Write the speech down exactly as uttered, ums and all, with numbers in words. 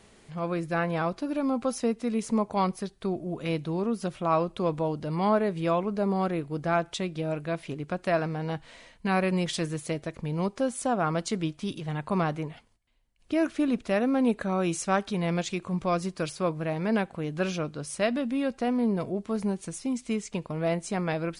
Ovo izdanje Autograma posvetili smo koncertu u E-duru za flautu, obou d'amore, violu d'amore i gudače Georga Filipa Telemana. Narednih šezdesetak minuta sa vama će biti Ivana Komadina. Georg Filip Telemann je, kao i svaki nemački kompozitor svog vremena koji je držao do sebe, bio temeljno upoznat sa svim stilskim konvencijama evropskih